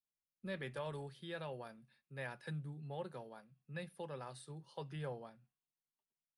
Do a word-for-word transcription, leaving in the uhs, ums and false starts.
Ne bedaŭru hieraŭan, ne atendu morgaŭan, ne forlasu hodiaŭan.